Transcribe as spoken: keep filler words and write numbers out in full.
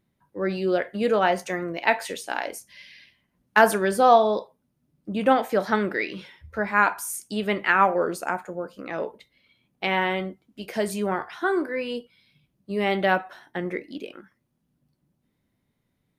were u- utilized during the exercise. As a result, you don't feel hungry, perhaps even hours after working out. And because you aren't hungry, you end up under eating.